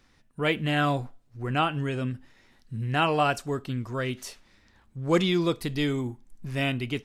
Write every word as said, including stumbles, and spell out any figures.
Right now, we're not in rhythm. Not a lot's working great. What do you look to do then to get